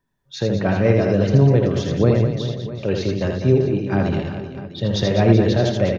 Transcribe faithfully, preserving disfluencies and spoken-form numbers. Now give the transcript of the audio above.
S'encarrega dels números següents, recitatiu i ària, sense gaires aspectes.